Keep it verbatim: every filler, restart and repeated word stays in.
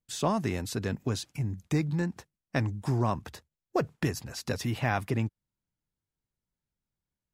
saw the incident was indignant and grumped. What business does he have getting